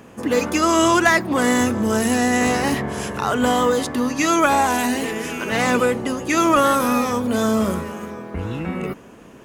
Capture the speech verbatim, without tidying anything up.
Play you like when, when I'll always do you right, I'll never do you wrong, no.